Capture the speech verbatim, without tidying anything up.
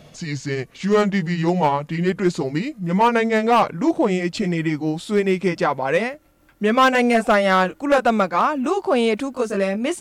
စီစဉ် ယူ အန် ဒီ ပီ ရုံးမှာဒီနေ့တွေ့ဆုံပြီးမြန်မာနိုင်ငံကလူ့ခွင့်ရေးအခြေအနေတွေကိုဆွေးနွေးခဲ့ကြပါတယ်မြန်မာနိုင်ငံဆိုင်ရာကုလသမဂ္ဂလူ့ခွင့်ရေးအထူးကိုယ်စားလှယ် Miss